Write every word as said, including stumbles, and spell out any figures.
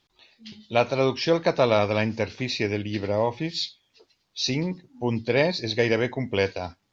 La traducció al català de la interfície de LibreOffice cinc punt tres és gairebé completa.